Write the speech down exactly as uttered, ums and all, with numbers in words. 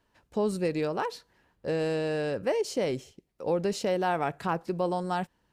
Poz veriyorlar. Ee, ve şey orada şeyler var, kalpli balonlar